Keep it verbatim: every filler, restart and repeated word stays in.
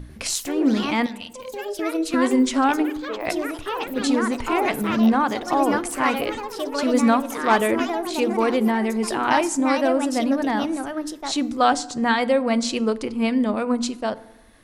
extremely animated. She was, she was in charming spirit, but she was apparently not at all excited. She was not fluttered. She avoided neither his eyes nor those of anyone else. She blushed neither when she looked at him nor when she felt